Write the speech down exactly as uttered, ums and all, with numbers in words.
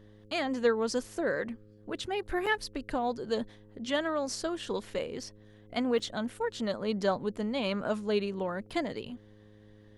And there was a third, which may perhaps be called the general social phase, and which unfortunately dealt with the name of Lady Laura Kennedy.